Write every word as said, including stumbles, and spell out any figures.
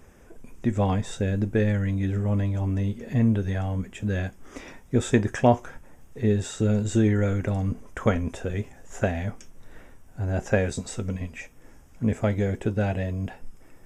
device there, the bearing is running on the end of the armature there. You'll see the clock is uh, zeroed on twenty thou, and they're thousandths of an inch. And if I go to that end,